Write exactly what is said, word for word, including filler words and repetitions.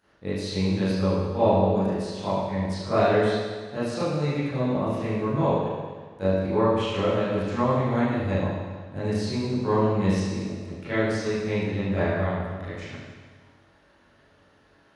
It seemed as though the ball, with its talk and its clatters, had suddenly become a thing remote, that the orchestra had withdrawn behind a hill, and the scene grown misty, like the carelessly painted-in background of a picture.